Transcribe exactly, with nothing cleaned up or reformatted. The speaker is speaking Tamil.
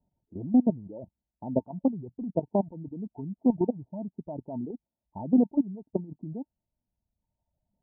என்னங்க நீங்க அந்த கம்பெனி எப்படி பெர்ஃபார்ம் பண்ணுதுன்னு கொஞ்சம் கூட விசாரிச்சு பார்க்காமலே அதுல போய் இன்வெஸ்ட் பண்ணிருக்கீங்க.